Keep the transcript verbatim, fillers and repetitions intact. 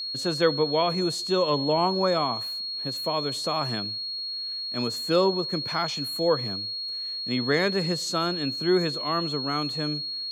It says there, but while he was still a long way off, his father saw him and was filled with compassion for him. And he ran to his son and threw his arms around him